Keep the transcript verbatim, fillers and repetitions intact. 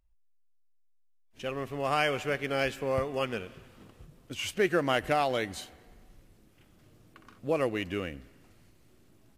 The gentleman from Ohio is recognized for one minute. Mister Speaker, my colleagues, what are we doing?